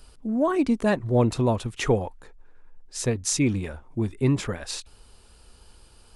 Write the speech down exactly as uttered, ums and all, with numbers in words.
"Why did that want a lot of chalk?" said Celia with interest.